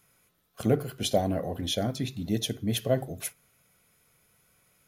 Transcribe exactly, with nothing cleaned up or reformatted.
Gelukkig bestaan er organisaties die dit soort misbruik opsporen.